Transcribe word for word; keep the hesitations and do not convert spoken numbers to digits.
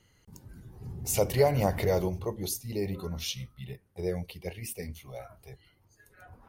Satriani ha creato un proprio stile riconoscibile ed è un chitarrista influente.